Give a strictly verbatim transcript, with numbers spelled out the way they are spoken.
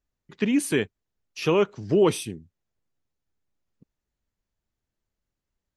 актрисы человек восемь.